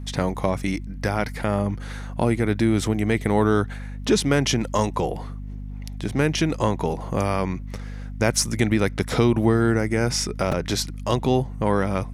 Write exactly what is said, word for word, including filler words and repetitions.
town coffee dot com. All you got to do is when you make an order, just mention Uncle. Just mention Uncle. Um, that's going to be like the code word, I guess. Uh, just Uncle or uh,